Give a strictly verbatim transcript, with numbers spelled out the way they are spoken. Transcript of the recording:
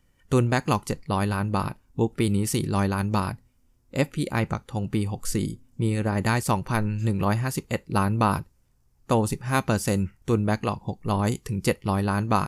ตุนแบ็กหลอกเจ็ดร้อยล้านบาทบุ๊กปีนี้สี่ร้อยล้านบาท เอฟ พี ไอ ปักธงปีหกสิบสี่มีรายได้ สองพันหนึ่งร้อยห้าสิบเอ็ดล้านบาทโต สิบห้าเปอร์เซ็นต์ ตุนแบ็กหลอกหกร้อยถึงเจ็ดร้อยล้านบาท